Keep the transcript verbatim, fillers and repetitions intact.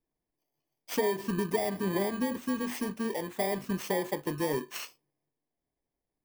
So he began to wander through the city and found himself at the gates.